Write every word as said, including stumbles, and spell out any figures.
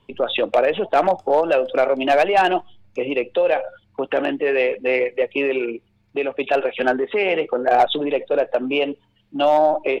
situación. Para eso estamos con la doctora Romina Galeano, que es directora justamente de, de, de aquí del, del Hospital Regional de Ceres, con la subdirectora también, no